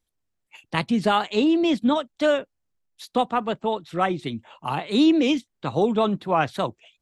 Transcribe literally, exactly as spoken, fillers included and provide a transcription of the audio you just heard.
That is, our aim is not to stop our thoughts rising. Our aim is to hold on to ourselves.